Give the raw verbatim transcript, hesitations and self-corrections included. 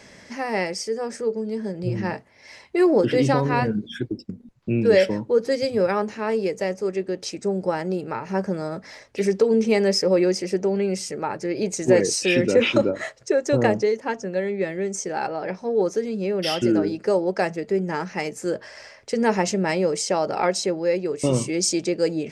害，十到十五公斤很厉嗯，害，因为我对就是一方面象他，是个挺，嗯，你对，说，我最近有让他也在做这个体重管理嘛，他可能就是冬天的时候，尤其是冬令时嘛，就是一直在对，是吃，的，就是的，就就感嗯，觉他整个人圆润起来了。然后我最近也有了解到一是，个，我感觉对男孩子真的还是蛮有效的，而且我也有去嗯。学习这个饮